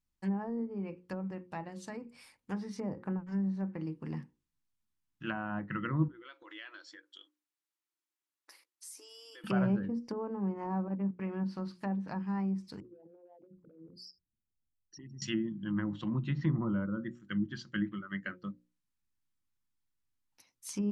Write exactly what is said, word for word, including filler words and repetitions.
No, el director de Parasite. No sé si conoces esa película. La, creo que era una película coreana, ¿cierto? Sí, De que de hecho Parasite. estuvo nominada a varios premios Oscars. Ajá, y estu- y ganó varios premios. Sí, sí, sí, me gustó muchísimo, la verdad, disfruté mucho esa película, me encantó. Sí,